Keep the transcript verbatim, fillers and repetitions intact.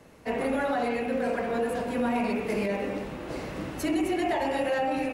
திருகோணமலையிலிருந்து புறப்பட்டு வந்த சத்தியமாக எங்களுக்கு தெரியாது. சின்ன சின்ன தடங்கல்களாக